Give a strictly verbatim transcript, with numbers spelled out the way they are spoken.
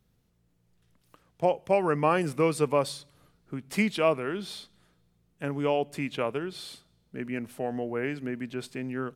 Paul, Paul reminds those of us who teach others, and we all teach others, maybe in formal ways, maybe just in your